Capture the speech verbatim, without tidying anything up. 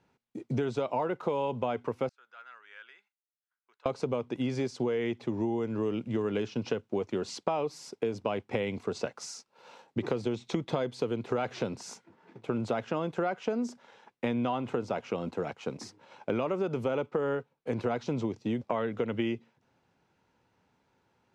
There's an article by Professor Dan Ariely who talks about the easiest way to ruin re- your relationship with your spouse is by paying for sex. Because there's two types of interactions, transactional interactions and non-transactional interactions. A lot of the developer interactions with you are going to be